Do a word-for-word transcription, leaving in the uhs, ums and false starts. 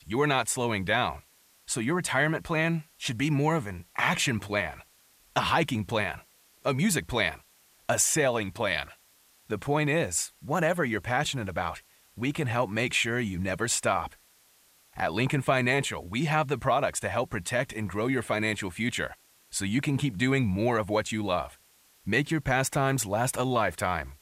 you are not slowing down. So your retirement plan should be more of an action plan, a hiking plan, a music plan, a sailing plan. The point is, whatever you're passionate about, we can help make sure you never stop. At Lincoln Financial, we have the products to help protect and grow your financial future, so you can keep doing more of what you love. Make your pastimes last a lifetime